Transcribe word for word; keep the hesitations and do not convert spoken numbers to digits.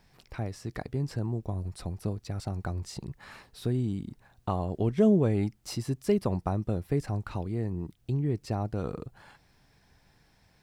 它也是改编成木管重奏加上钢琴，所以呃，我认为其实这种版本非常考验音乐家的